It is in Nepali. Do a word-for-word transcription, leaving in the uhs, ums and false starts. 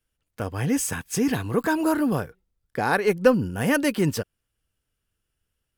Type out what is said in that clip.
तपाईँले साँच्चै राम्रो काम गर्नुभयो। कार एकदम नयाँ देखिन्छ।